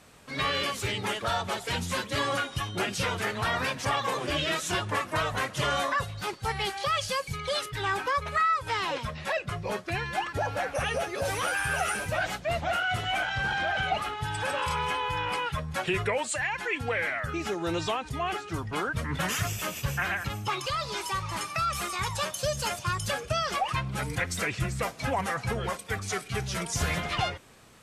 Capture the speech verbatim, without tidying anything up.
Amazing with all the things to do. When children are in trouble, he is Super Grover too. Oh, and for vacation, he's Blogo Grover. Hello there. He goes everywhere. He's a Renaissance monster, Bert. One day he's a professor to teach us how to think. The next day he's a plumber who will fix your kitchen sink.